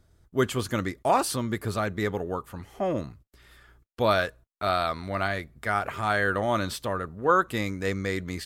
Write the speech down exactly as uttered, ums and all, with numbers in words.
which was going to be awesome because I'd be able to work from home. But um, when I got hired on and started working, they made me